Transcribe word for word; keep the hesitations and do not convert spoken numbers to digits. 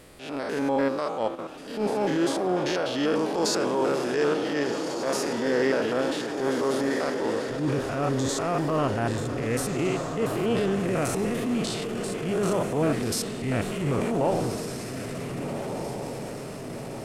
envolve isso o dia a dia do torcedor brasileiro, que assim é aí adiante em dois mil e quatorze. O Ricardo de Saladares do P S D defende a liberação definitiva das alcoólicas e afirma o alvo